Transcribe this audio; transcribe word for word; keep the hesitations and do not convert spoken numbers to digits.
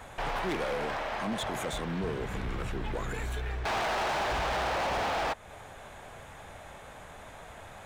Aquilo, I must confess I'm more than a little worried.